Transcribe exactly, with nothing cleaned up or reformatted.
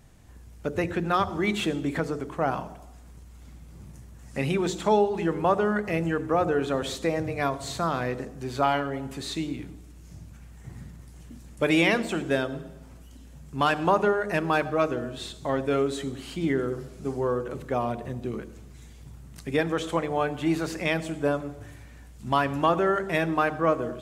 but they could not reach him because of the crowd. And he was told, "Your mother and your brothers are standing outside, desiring to see you." But he answered them, "My mother and my brothers are those who hear the word of God and do it." Again, verse twenty-one, Jesus answered them, "My mother and my brothers